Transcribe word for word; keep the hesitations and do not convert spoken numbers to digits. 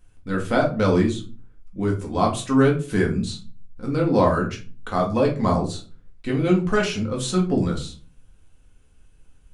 They're fat bellies with lobster-red fins, and their large, cod-like mouths give an impression of simpleness.